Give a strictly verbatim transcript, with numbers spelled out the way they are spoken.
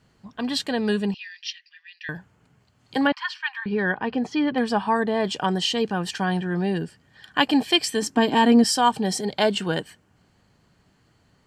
I'm just going to move in here and check my render. In my test render here, I can see that there's a hard edge on the shape I was trying to remove. I can fix this by adding a softness in edge width.